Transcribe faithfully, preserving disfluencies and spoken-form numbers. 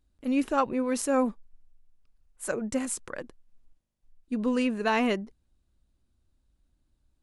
And you thought we were so, so desperate. You believed that I had